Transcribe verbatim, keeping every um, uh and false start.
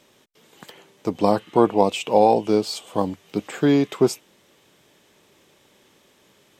The blackbird watched all this from the tree, twisted